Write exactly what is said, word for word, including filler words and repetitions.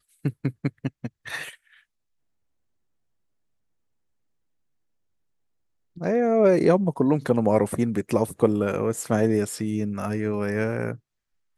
ايوه، هم كلهم كانوا معروفين بيطلعوا في كل، واسماعيل ياسين، ايوه يا.